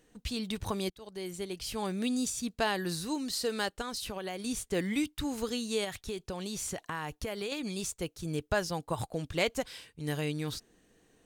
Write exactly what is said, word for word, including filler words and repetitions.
Pile du premier tour des élections municipales, zoom ce matin sur la liste Lutte ouvrière qui est en lice à Calais, une liste qui n'est pas encore complète. Une réunion